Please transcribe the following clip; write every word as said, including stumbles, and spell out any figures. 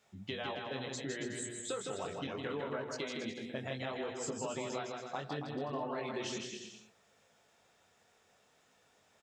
get out and experience social life, you know, go to a Reds game and hang out with some buddies. I, I did one already this